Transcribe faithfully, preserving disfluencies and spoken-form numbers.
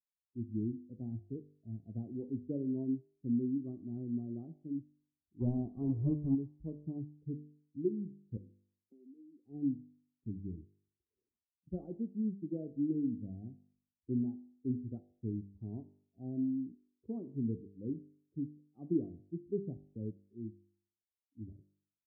with you about it, uh, about what is going on for me right now in my life, and where I'm hoping this podcast could lead to for me and for you. But I did use the word me there in that introductory part um, quite deliberately, because I'll be honest, this, this episode is, you know,